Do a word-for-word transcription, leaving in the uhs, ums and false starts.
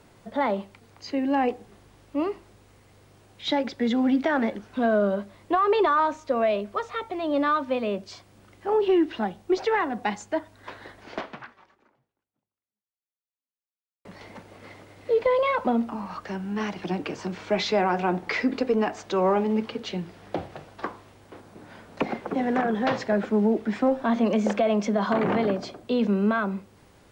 The play? Too late. Hmm? Shakespeare's already done it. Oh, no, I mean our story. What's happening in our village? Who you play? Mister Alabaster? Are you going out, Mum? Oh, I'll go mad if I don't get some fresh air. Either I'm cooped up in that store or I'm in the kitchen. Never known her to go for a walk before. I think this is getting to the whole village, even Mum.